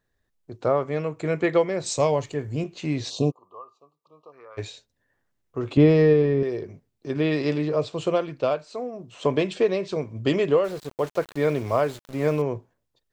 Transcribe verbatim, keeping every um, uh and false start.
Eu tava vendo, querendo pegar o mensal, acho que é vinte e cinco dólares, cento e trinta reais. Porque ele, ele, as funcionalidades são, são bem diferentes, são bem melhores, né? Você pode estar criando imagens, criando.